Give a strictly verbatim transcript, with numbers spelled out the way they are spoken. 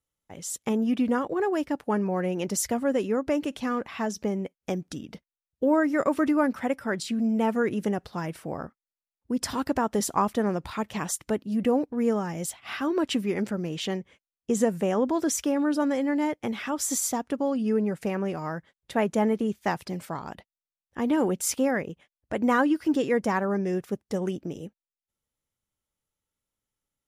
and you do not want to wake up one morning and discover that your bank account has been emptied, or you're overdue on credit cards you never even applied for. We talk about this often on the podcast, but you don't realize how much of your information is available to scammers on the internet and how susceptible you and your family are to identity theft and fraud. I know, it's scary, but now you can get your data removed with Delete Me.